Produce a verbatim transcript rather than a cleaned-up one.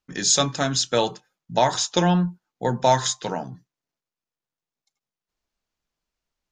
is sometimes spelled Bachstrom or Bachstrom.